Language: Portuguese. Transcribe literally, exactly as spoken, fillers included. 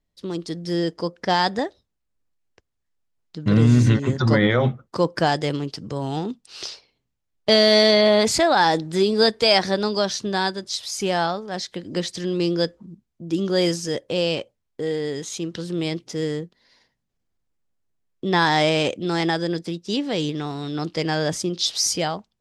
muito de cocada, do Uhum, Brasil. Co- também eu. Cocada é muito bom. Uh, sei lá, de Inglaterra não gosto nada de especial. Acho que a gastronomia ingla- de inglesa é uh, simplesmente não é, não é nada nutritiva e não, não tem nada assim de especial.